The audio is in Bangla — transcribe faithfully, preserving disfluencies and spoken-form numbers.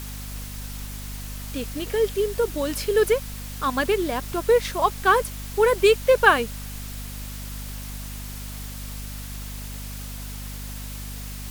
টেকনিক্যাল টিম তো বলছিল যে আমাদের ল্যাপটপের সব কাজ ওরা দেখতে পায়।